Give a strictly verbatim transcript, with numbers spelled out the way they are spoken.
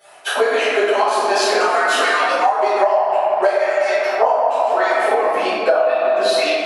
Quickly, you could toss a disc in a French round and R B dropped. Reagan had dropped three and four feet down into the sea.